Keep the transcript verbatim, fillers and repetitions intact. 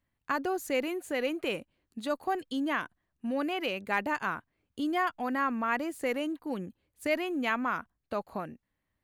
ᱟᱫᱚ ᱥᱮᱨᱮᱧ ᱥᱮᱨᱮᱧ ᱛᱮ ᱡᱚᱠᱷᱚᱱ ᱤᱧᱟᱹᱜ ᱢᱚᱱᱮ ᱨᱮ ᱜᱟᱰᱟᱜᱼᱟ, ᱤᱧᱟᱹᱜ ᱚᱱᱟ ᱢᱟᱨᱮ ᱥᱮᱨᱮᱧ ᱠᱩᱧ ᱥᱮᱨᱮᱧ ᱧᱟᱢᱟ ᱛᱚᱠᱷᱚᱱ᱾